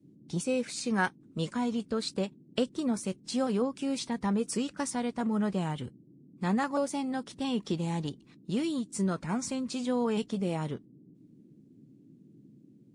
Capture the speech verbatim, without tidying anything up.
紀政府市が見返りとして駅の設置を要求したため追加されたものである。なな号線の起点駅であり、唯一の単線地上駅である。